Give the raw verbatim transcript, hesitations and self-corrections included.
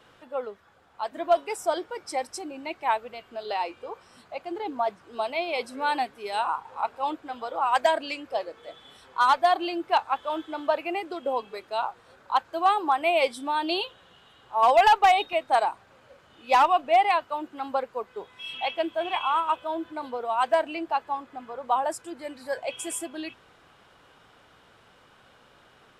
ಅದ್ರ ಬಗ್ಗೆ ಸ್ವಲ್ಪ ಚರ್ಚೆ ನಿನ್ನೆ ಕ್ಯಾಬಿನೆಟ್ನಲ್ಲೇ ಆಯಿತು. ಯಾಕಂದರೆ ಮಜ್ ಮನೆ ಯಜಮಾನತಿಯ ಅಕೌಂಟ್ ನಂಬರು ಆಧಾರ್ ಲಿಂಕ್ ಆಗುತ್ತೆ. ಆಧಾರ್ ಲಿಂಕ್ ಅಕೌಂಟ್ ನಂಬರ್ಗೆ ದುಡ್ಡು ಹೋಗಬೇಕಾ ಅಥವಾ ಮನೆ ಯಜಮಾನಿ ಅವಳ ಬಯಕೆ ಥರ ಯಾವ ಬೇರೆ ಅಕೌಂಟ್ ನಂಬರ್ ಕೊಟ್ಟು, ಯಾಕಂತಂದರೆ ಆ account number Aadhaar link account number ಬಹಳಷ್ಟು ಜನರ ಎಕ್ಸೆಸಿಬಿಲಿಟಿ